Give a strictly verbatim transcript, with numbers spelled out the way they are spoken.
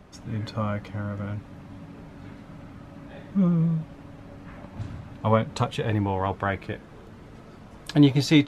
It's the entire caravan. I won't touch it anymore, I'll break it. And you can see